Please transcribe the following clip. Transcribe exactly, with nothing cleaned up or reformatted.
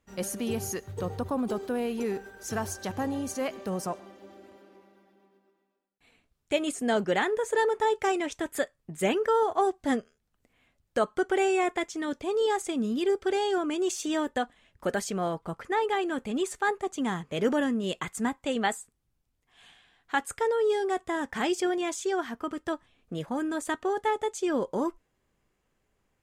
エスビーエスドットコムドットエーユー スラスジャパニーズへどうぞ。テニスのグランドスラム大会の一つ、全豪オープン。トッププレーヤーたちの手に汗握るプレーを目にしようと、今年も国内外のテニスファンたちがメルボルンに集まっています。はつかの夕方、会場に足を運ぶと、日本のサポーターたちを多く